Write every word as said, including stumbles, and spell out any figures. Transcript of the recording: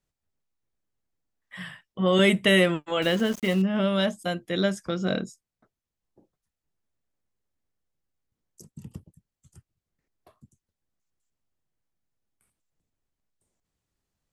Uy, te demoras haciendo bastante las cosas.